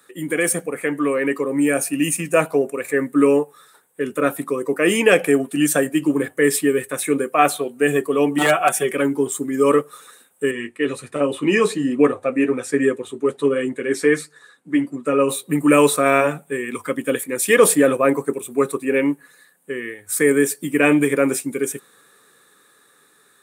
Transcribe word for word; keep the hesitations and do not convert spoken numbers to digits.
intereses, por ejemplo, en economías ilícitas, como por ejemplo el tráfico de cocaína, que utiliza Haití como una especie de estación de paso desde Colombia hacia el gran consumidor eh, que es los Estados Unidos, y bueno, también una serie, por supuesto, de intereses vinculados, vinculados a eh, los capitales financieros y a los bancos que, por supuesto, tienen eh, sedes y grandes, grandes intereses.